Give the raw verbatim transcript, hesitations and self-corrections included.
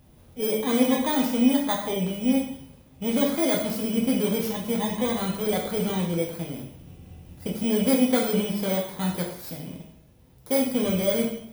Et en évoquant un souvenir parfois oublié, vous offrez la possibilité de ressentir encore un peu la présence de l'être aimé. C'est une véritable douceur transpersonnelle. Quelques modèles